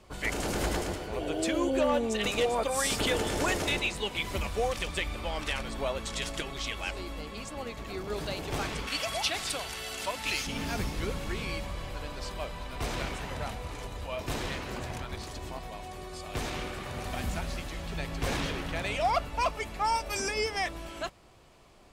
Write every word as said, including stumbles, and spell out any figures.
One of the two guns, and he gets what? three kills with it. He's looking for the fourth. He'll take the bomb down as well. It's just Doji left. He's the one who could be a real danger factor. He gets checked on. Ugly, he had a good read, and in the smoke, and then was dancing around. Worked with him, and he managed to front well from the side. Banks actually do connect eventually, can he? Oh, we can't believe it!